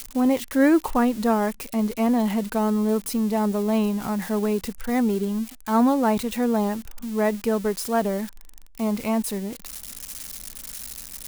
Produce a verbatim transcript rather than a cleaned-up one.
When it grew quite dark and Anna had gone lilting down the lane on her way to prayer meeting, Alma lighted her lamp, read Gilbert's letter, and answered it.